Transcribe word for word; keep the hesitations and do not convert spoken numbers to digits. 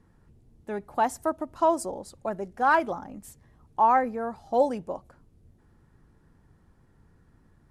The request for proposals, or the guidelines, are your holy book.